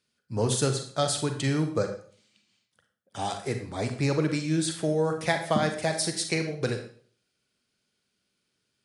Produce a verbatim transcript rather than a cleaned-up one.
most of us would do, but uh, it might be able to be used for Cat five, Cat six cable, but it